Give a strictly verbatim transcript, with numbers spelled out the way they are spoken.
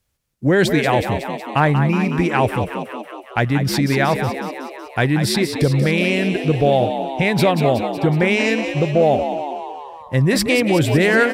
Where's, Where's the, the alpha? alpha? I, I need the alpha. alpha. I didn't I see the alpha. alpha. I didn't I see it. Demand the ball. Hands on ball. Demand the ball. And this game was there